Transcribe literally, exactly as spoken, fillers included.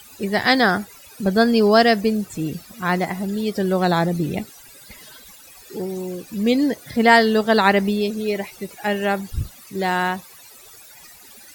إذا أنا بضلني ورا بنتي على أهمية اللغة العربية، ومن خلال اللغة العربية هي رح تتقرب ل